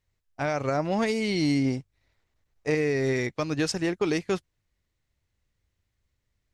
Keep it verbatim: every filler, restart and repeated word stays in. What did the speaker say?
Agarramos y eh, cuando yo salí del colegio